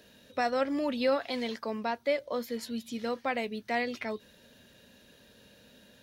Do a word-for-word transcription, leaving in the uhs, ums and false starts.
El usurpador murió en el combate o se suicidó para evitar el cautiverio.